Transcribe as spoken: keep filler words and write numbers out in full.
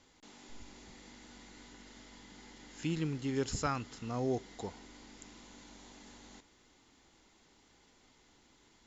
фильм диверсант на окко